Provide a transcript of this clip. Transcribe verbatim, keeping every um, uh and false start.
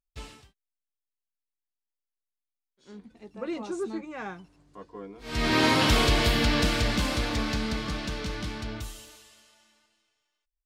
Это Блин, опасно. Что за фигня? Спокойно.